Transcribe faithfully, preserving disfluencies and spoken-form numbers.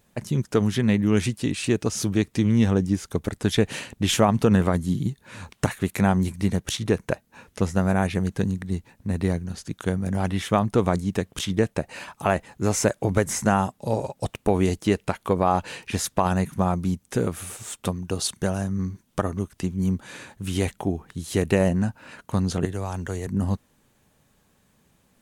A tím k tomu, že nejdůležitější je to subjektivní hledisko, protože když vám to nevadí, tak vy k nám nikdy nepřijdete. To znamená, že my to nikdy nediagnostikujeme. No a když vám to vadí, tak přijdete. Ale zase obecná odpověď je taková, že spánek má být v tom dospělém produktivním věku jeden, konsolidován do jednoho